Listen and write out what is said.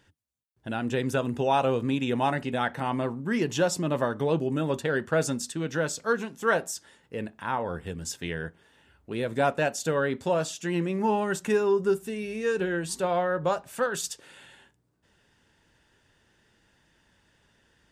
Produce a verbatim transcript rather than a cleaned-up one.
And I'm James Evan Pilato of Media Monarchy dot com, a readjustment of our global military presence to address urgent threats in our hemisphere. We have got that story, plus streaming wars killed the theater star. But first,